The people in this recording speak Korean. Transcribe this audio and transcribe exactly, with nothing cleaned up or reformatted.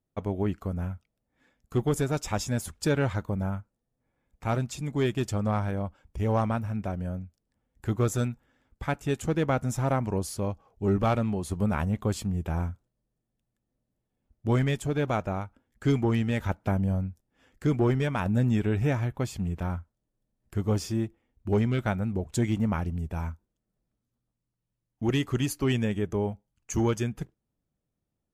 가보고 있거나 그곳에서 자신의 숙제를 하거나 다른 친구에게 전화하여 대화만 한다면 그것은 파티에 초대받은 사람으로서 올바른 모습은 아닐 것입니다. 모임에 초대받아 그 모임에 갔다면 그 모임에 맞는 일을 해야 할 것입니다. 그것이 모임을 가는 목적이니 말입니다. 우리 그리스도인에게도 주어진 특